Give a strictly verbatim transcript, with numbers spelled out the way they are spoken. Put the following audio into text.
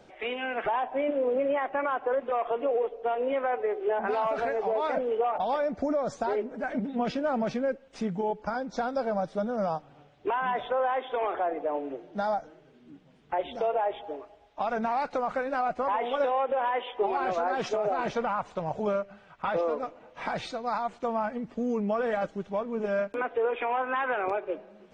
بس این این اصلا مسئله داخلی استانیه و آقا این پول ماشین هم ماشین تیگو پنج چند قیمت داره نمیدونم. من هشتاد و هشت تومن خریدم اون بود. هشتاد و هشت تومن. آره نود تومن خرید نود تومن. هشتاد و هشت تومن. هشتاد و هفت تومن خوبه. هشتاد و هفت تومن این پول مال هیئت فوتبال بوده. من صدا شما رو ندارم.